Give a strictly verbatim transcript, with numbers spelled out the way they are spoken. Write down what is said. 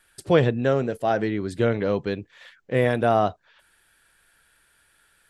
this point had known that five eighty was going to open. And uh,